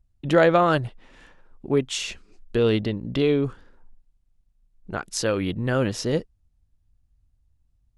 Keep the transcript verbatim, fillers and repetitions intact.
drive on, which Billy didn't do. Not so you'd notice it.